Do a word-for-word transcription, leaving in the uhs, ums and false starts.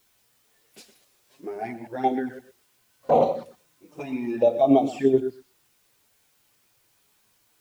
my angle grinder, and cleaning it up. I'm not sure